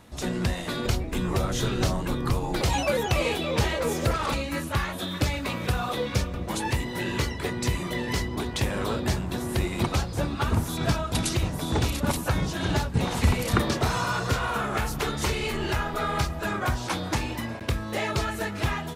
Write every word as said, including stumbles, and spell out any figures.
Man in Russia long ago. He was big and strong, in his eyes a flaming glow. Most people look at him with terror and fear, but to Moscow chicks he was such a lovely dream. Barbara Rasputin, lover of the Russian queen. There was a cat.